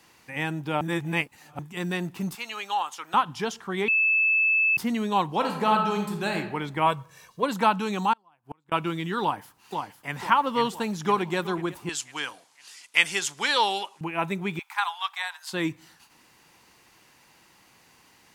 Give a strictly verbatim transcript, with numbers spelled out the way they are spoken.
And, uh, and, then they, and then continuing on. So not just creation, continuing on. What is God doing today? What is God, what is God doing in my life? What is God doing in your life? life? And how do those things go together with His will? And His will, I think we can kind of look at it and say,